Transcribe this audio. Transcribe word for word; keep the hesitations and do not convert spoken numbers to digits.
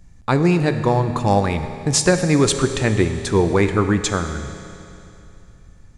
Eileen had gone calling, and Stephanie was pretending to await her return.